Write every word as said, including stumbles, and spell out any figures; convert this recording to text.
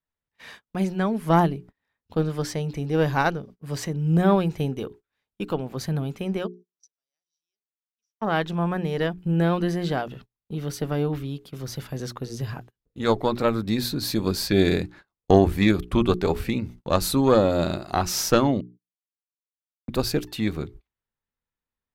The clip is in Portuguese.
Mas não vale. Quando você entendeu errado, você não entendeu. E como você não entendeu, falar de uma maneira não desejável. E você vai ouvir que você faz as coisas erradas. E ao contrário disso, se você ouvir tudo até o fim, a sua ação é muito assertiva.